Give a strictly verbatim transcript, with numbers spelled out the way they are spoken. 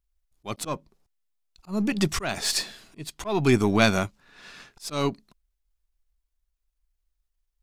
What's up? I'm a bit depressed. It's probably the weather. So